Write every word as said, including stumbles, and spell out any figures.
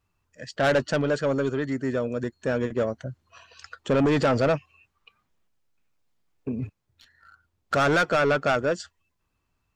Start अच्छा मिला इसका मतलब थोड़ी जीत ही जाऊंगा, देखते हैं आगे क्या होता है। चलो मेरी चांस है ना। काला काला कागज,